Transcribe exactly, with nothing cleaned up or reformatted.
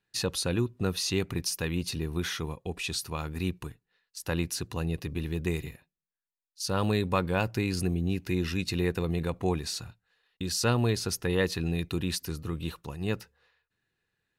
абсолютно все представители высшего общества Агриппы, столицы планеты Бельведерия, самые богатые и знаменитые жители этого мегаполиса и самые состоятельные туристы с других планет